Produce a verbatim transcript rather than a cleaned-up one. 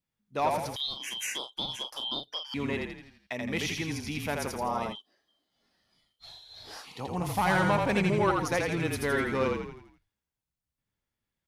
The offensive unit and Michigan's defensive line. You don't want to fire him up anymore because that unit's very good.